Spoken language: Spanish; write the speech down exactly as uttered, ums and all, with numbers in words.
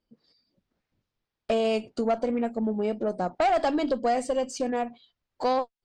eh, tú vas a terminar como muy explotada. Pero también tú puedes seleccionar cómo